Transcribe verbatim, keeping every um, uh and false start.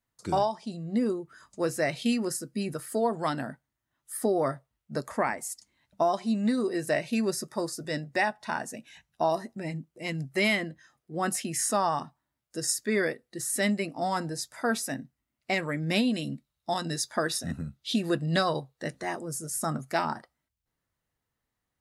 Good. All he knew was that he was to be the forerunner for the Christ. All he knew is that he was supposed to have been baptizing. All and, and then once he saw the Spirit descending on this person and remaining on this person, mm-hmm. he would know that that was the Son of God.